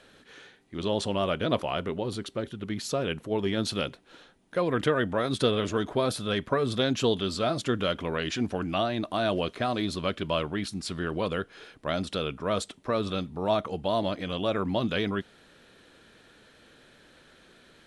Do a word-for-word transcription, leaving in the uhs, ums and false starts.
He was also not identified, but was expected to be cited for the incident. Governor Terry Branstad has requested a presidential disaster declaration for nine Iowa counties affected by recent severe weather. Branstad addressed President Barack Obama in a letter Monday and re-